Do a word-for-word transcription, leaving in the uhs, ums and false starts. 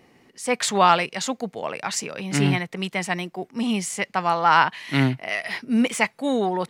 seksuaali- ja sukupuoliasioihin, mm. siihen, että miten sä, niin kuin, mihin se tavallaan mm. äh, sä kuulut